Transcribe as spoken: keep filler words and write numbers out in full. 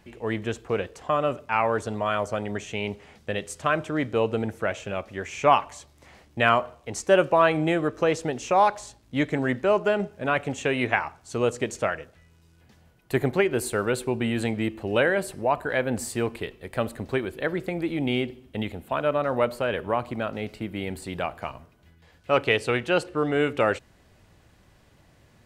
or you've just put a ton of hours and miles on your machine, then it's time to rebuild them and freshen up your shocks. Now, instead of buying new replacement shocks, you can rebuild them, and I can show you how. So let's get started. To complete this service, we'll be using the Polaris Walker Evans Seal Kit. It comes complete with everything that you need, and you can find it on our website at rocky mountain A T V M C dot com. Okay, so we've just removed our